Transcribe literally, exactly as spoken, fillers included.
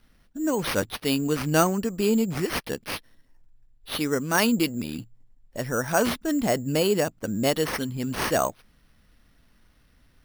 No such thing was known to be in existence. She reminded me that her husband had made up the medicine himself.